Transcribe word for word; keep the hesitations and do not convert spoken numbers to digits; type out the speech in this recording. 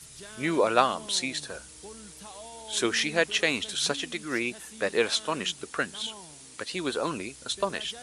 New alarm seized her. So she had changed to such a degree that it astonished the prince, but he was only astonished.